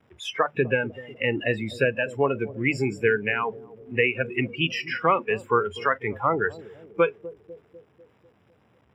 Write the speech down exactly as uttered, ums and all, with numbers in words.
obstructed them. And as you said, that's one of the reasons they're now, they have impeached Trump is for obstructing Congress. But